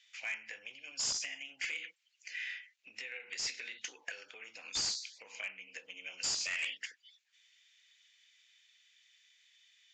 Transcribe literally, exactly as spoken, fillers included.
find the minimum spanning tree. There are basically two algorithms for finding the minimum spanning tree.